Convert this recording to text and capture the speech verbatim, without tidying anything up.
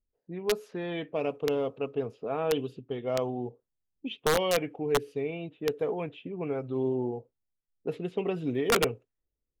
Se você parar para pensar e você pegar o histórico, o recente e até o antigo, né, do, da seleção brasileira,